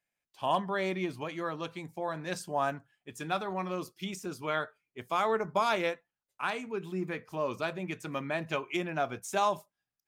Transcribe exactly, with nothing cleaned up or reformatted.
Tom Brady is what you are looking for in this one. It's another one of those pieces where if I were to buy it, I would leave it closed. I think it's a memento in and of itself.